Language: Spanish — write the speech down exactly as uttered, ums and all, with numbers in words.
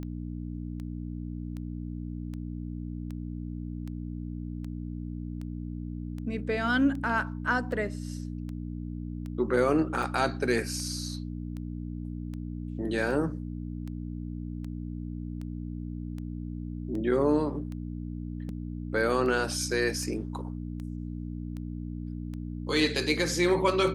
Mi peón a A tres. Tu peón a A tres. Ya. Yo. Peón a C cinco. Oye, ¿te tinca si seguimos jugando